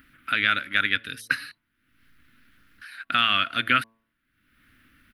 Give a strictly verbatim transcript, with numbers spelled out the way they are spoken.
I gotta gotta get this. Uh, Augusta.